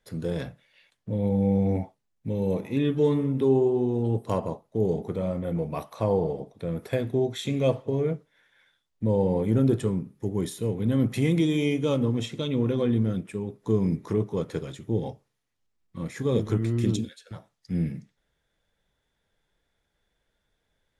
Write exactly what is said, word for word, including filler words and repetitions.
같은데, 어, 뭐, 일본도 봐봤고, 그 다음에 뭐, 마카오, 그 다음에 태국, 싱가폴, 뭐, 이런 데 좀 보고 있어. 왜냐면 비행기가 너무 시간이 오래 걸리면 조금 그럴 것 같아가지고, 어, 휴가가 그렇게 길진 음, 않잖아. 음,